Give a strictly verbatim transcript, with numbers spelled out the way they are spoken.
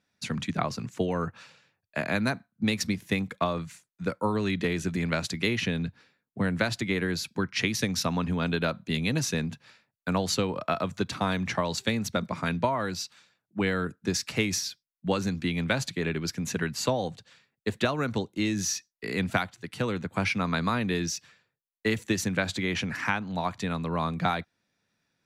It's from two thousand four. And that makes me think of the early days of the investigation, where investigators were chasing someone who ended up being innocent, and also of the time Charles Fain spent behind bars, where this case wasn't being investigated. It was considered solved. If Dalrymple is, in fact, the killer, the question on my mind is, if this investigation hadn't locked in on the wrong guy,